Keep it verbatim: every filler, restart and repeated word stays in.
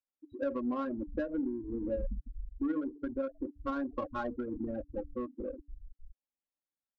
If you ever mind, the seventies was a really productive time for high-grade natural percolates.